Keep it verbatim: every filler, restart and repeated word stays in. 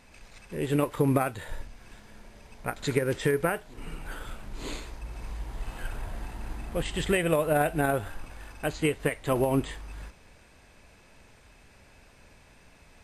These have not come bad back together too bad. I should just leave it like that now. That's the effect I want.